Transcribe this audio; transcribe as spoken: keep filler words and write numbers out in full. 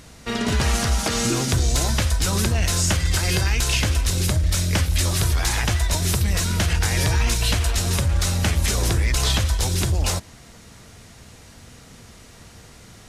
No more, no less. I like you. If you're fat or thin, I like you. If you're rich or poor.